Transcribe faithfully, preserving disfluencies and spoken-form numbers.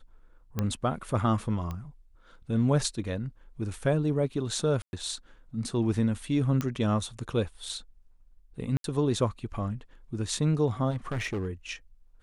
runs back for half a mile, then west again with a fairly regular surface until within a few hundred yards of the cliffs. The interval is occupied with a single high-pressure ridge,